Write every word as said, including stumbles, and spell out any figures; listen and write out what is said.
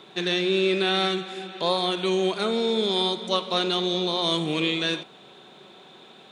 إلينا قالوا أنطقنا الله الذي